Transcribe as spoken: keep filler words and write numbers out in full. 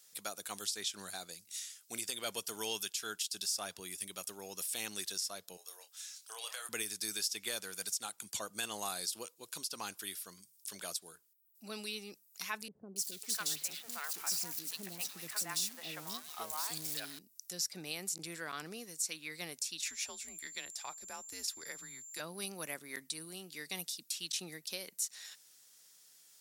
about the conversation we're having. When you think about what the role of the church to disciple, you think about the role of the family to disciple, the role, the role of everybody to do this together, that it's not compartmentalized. What what comes to mind for you from, from God's word? When we have these conversations, conversations on our podcast, I think we come back to the Shema a lot. Yeah. Those commands in Deuteronomy that say you're going to teach your children, you're going to talk about this wherever you're going, whatever you're doing, you're going to keep teaching your kids.